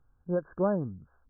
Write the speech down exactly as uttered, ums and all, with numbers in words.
he exclaims,